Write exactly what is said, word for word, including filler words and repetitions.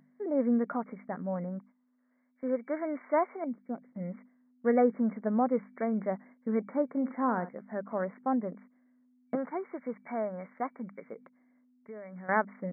leaving the cottage that morning. She had given certain instructions relating to the modest stranger who had taken charge of her correspondence, in case of his paying a second visit during her absence.